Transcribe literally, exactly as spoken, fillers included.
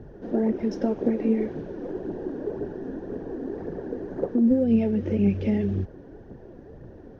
or I can stop right here. I'm doing everything I can.